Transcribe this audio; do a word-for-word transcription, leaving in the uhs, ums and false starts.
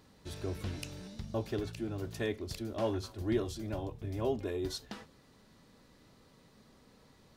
Just go from, okay, let's do another take. Let's do, oh, this the reals. You know, in the old days,